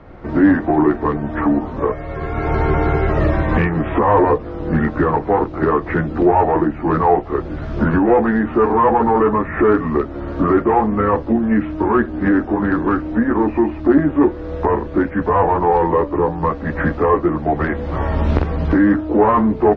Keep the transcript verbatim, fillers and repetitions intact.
Debole fanciulla. In sala il pianoforte accentuava le sue note, gli uomini serravano le mascelle, le donne a pugni stretti e con il respiro sospeso partecipavano alla drammaticità del momento. E quanto